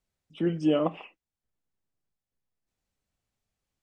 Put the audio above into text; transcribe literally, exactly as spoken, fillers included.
Tu le dis, hein.